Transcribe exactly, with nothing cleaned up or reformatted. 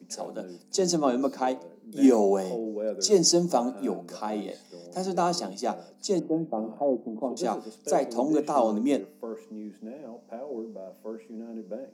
走的。健身房有没有开？有哎、欸，健身房有开耶、欸。但是大家想一下，健身房开的情况下，在同一个大楼里面。